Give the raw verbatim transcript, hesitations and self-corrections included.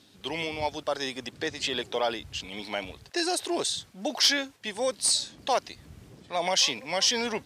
Drumul nu a avut parte decât de petici electorale și nimic mai mult. Dezastruos. Bucșe, pivoți, toate. La mașini. Mașini rupt.